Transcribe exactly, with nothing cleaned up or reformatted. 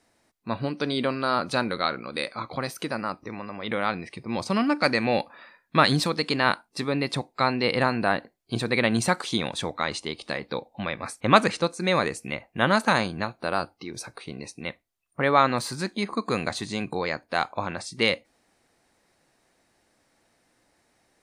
まあ本当にいろんなジャンルがあるので、あ、これ好きだなっていうものもいろいろあるんですけども、その中でも、まあ印象的な、自分で直感で選んだ印象的なにさく品を紹介していきたいと思います。えまず一つ目はですね、ななさいになったらっていう作品ですね。これはあの、鈴木福くんが主人公をやったお話で、